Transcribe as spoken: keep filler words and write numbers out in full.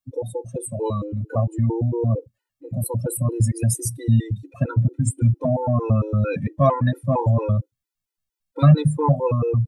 concentrer sur euh, le cardio, me concentrer sur les exercices qui, qui prennent un peu plus de temps euh, et pas un effort, euh, pas un effort euh,